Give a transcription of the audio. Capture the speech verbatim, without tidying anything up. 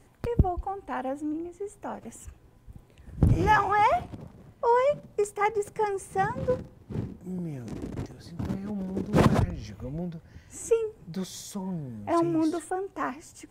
e vou contar as minhas histórias. Não é? Oi, está descansando? Meu Deus, então é um mundo mágico, é um mundo Sim. dos sonhos. É um mundo fantástico.